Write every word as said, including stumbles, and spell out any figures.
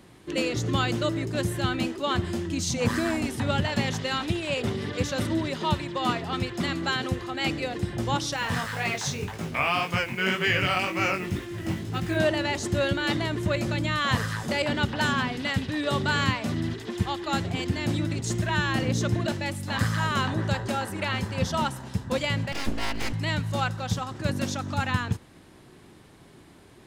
Majd dobjuk össze, amink van, kissé kőízű a leves, de a miénk, és az új havi baj, amit nem bánunk, ha megjön, vasárnapra esik. Ámen, nővér, ámen! A kőlevestől már nem folyik a nyál, de jön a bláj, nem bű a báj. Akad egy nem Judit strál, és a Budapestlem H mutatja az irányt, és azt, hogy ember embernek nem farkas, ha közös a karám.